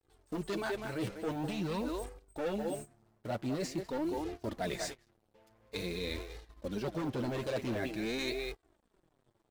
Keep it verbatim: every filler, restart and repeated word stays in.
Un tema respondido con rapidez y con fortaleza. Eh, cuando yo cuento en América Latina que